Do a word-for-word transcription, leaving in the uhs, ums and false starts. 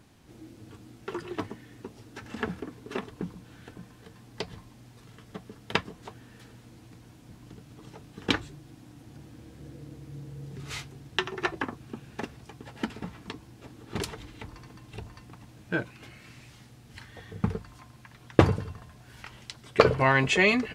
There. Let's get a bar and chain.